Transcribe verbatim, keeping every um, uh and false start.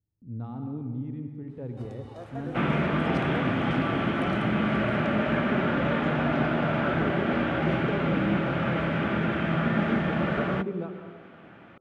ನಾನು ನೀರಿನ ಫಿಲ್ಟರ್ಗೆ